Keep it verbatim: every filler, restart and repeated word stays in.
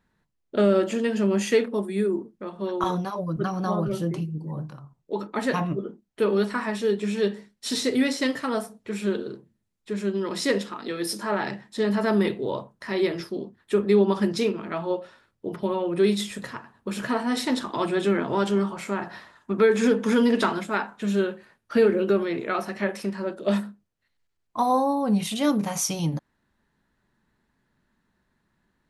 呃，就是那个什么《Shape of You》，然后哦，那我那我那我是《Photography》。听过的。我而且他们我的对我觉得他还是就是是先因为先看了就是就是那种现场，有一次他来之前他在美国开演出，就离我们很近嘛，然后我朋友我们就一起去看，我是看了他的现场，我觉得这个人哇，这个人好帅，不不是就是不是那个长得帅，就是很有人格魅力，然后才开始听他的歌。哦，你是这样被他吸引的。